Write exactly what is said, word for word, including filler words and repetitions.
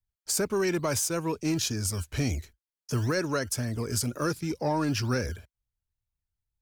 Separated by several inches of pink, the red rectangle is an earthy orange-red.